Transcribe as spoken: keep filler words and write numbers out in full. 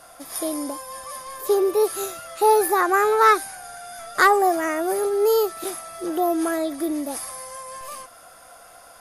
Şimdi, şimdi her zaman var. Allah'ın normal günde.